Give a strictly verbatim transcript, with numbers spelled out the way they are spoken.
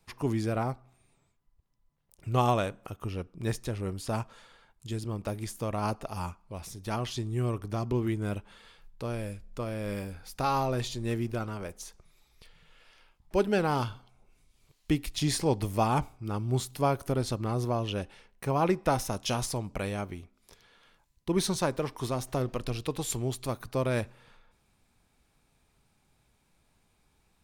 vyzerá. No ale akože nesťažujem sa, Jazz mám takisto rád a vlastne ďalší New York double winner, to je, to je stále ešte nevídaná vec. Poďme na pick číslo dva, na mužstvá, ktoré som nazval, že kvalita sa časom prejaví. Tu by som sa aj trošku zastavil, pretože toto sú mužstvá, ktoré